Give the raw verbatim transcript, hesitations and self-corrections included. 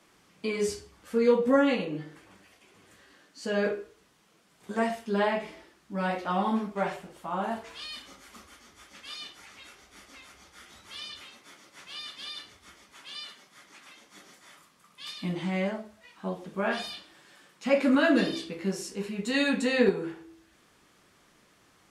is for your brain. So left leg, right arm, breath of fire. Inhale, hold the breath. Take a moment, because if you do do